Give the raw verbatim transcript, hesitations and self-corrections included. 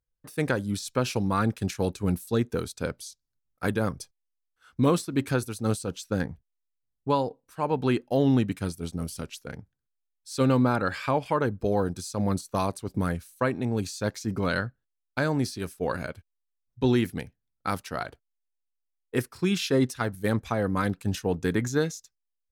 I think I use special mind control to inflate those tips. I don't. Mostly because there's no such thing. Well, probably only because there's no such thing. So no matter how hard I bore into someone's thoughts with my frighteningly sexy glare, I only see a forehead. Believe me, I've tried. If cliché-type vampire mind control did exist,